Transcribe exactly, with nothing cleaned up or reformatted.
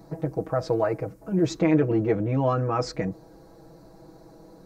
Technical press alike have understandably given Elon Musk and